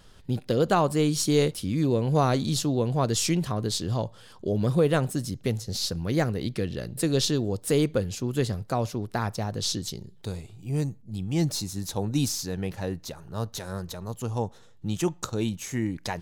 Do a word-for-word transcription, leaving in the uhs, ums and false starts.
你得到这一些体育文化艺术文化的熏陶的时候，我们会让自己变成什么样的一个人，这个是我这一本书最想告诉大家的事情。对，因为里面其实从历史人没开始讲，然后讲讲讲到最后，你就可以去感